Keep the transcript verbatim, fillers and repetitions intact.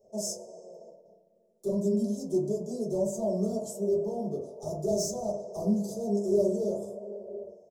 Quand des milliers de bébés et d'enfants meurent sous les bombes à Gaza, en Ukraine et ailleurs,